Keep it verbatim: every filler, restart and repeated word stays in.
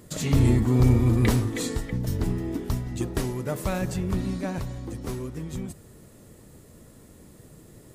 De toda fadiga, de toda injustiça.